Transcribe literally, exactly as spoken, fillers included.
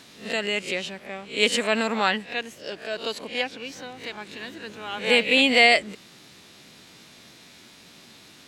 de alergie, așa că e ceva normal. Credeți că toți copiii ar trebui să se vaccineze pentru a avea... Depinde...